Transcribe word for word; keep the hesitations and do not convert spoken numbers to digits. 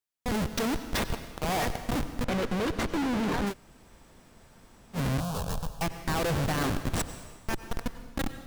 and it makes the movie and out of bounds.